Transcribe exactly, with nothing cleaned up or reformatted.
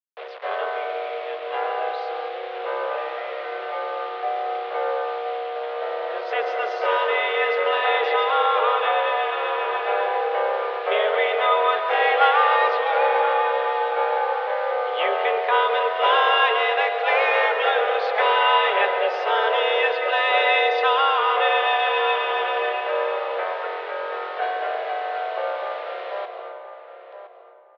It's the sunniest place on earth. Here we know what daylight's worth. You can come and fly in a clear blue sky at the sunniest place on earth.